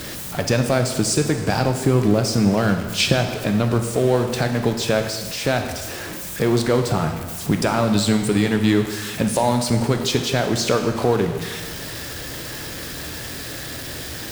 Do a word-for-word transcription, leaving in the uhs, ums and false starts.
Identify a specific battlefield lesson learned. Check. And number four, technical checks checked. It was go time. We dial into Zoom for the interview, and following some quick chit chat, we start recording.